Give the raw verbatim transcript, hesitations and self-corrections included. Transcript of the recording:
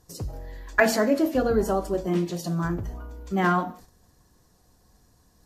I started to feel the results within just a month. Now,